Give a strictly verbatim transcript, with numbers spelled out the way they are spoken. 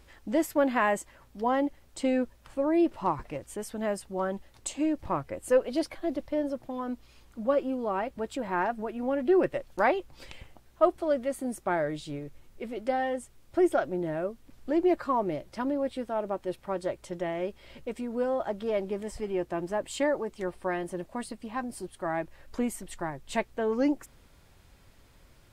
This one has one, two, three pockets. This one has one, two pockets. So it just kind of depends upon what you like, what you have, what you want to do with it, right? Hopefully this inspires you. If it does, please let me know. Leave me a comment. Tell me what you thought about this project today. If you will, again, give this video a thumbs up, share it with your friends, and of course, if you haven't subscribed, please subscribe. Check the links